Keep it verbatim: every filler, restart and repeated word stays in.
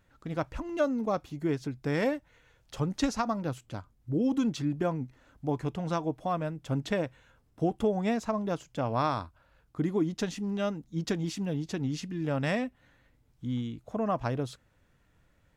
그러니까 평년과 비교했을 때 전체 사망자 숫자, 모든 질병, 뭐 교통사고 포함한 전체 보통의 사망자 숫자와 그리고 이천십 년, 이천이십 년, 이천이십일 년에 이 코로나 바이러스